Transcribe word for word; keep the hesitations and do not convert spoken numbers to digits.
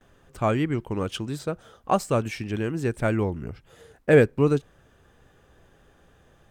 tarihi bir konu açıldıysa asla düşüncelerimiz yeterli olmuyor. Evet, burada